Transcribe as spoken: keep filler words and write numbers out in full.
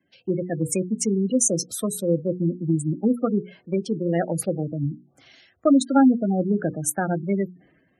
i дека десетици луѓе со соодветни визни услови веќе биле ослободени. Поништувањето на одлуката стара